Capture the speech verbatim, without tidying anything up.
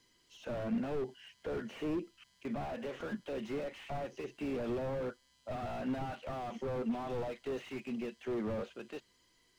uh, no third seat. You buy a different uh, G X five fifty, a lower, uh, not off-road model like this, you can get three rows. But this